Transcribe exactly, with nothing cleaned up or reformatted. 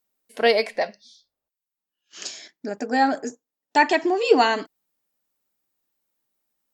projektem. Dlatego ja, tak jak mówiłam,